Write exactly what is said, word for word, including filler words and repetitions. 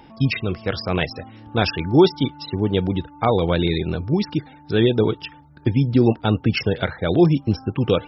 птичном Херсонесе. Нашей гостьей сегодня будет Алла Валерьевна Буйских, заведующая відділом античної археології Інституту археології